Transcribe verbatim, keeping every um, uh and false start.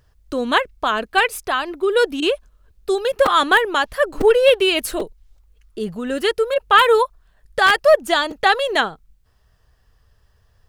তোমার পার্কার স্টান্টগুলো দিয়ে তুমি তো আমার মাথা ঘুরিয়ে দিয়েছ! এগুলো যে তুমি পারো তা তো জানতামই না!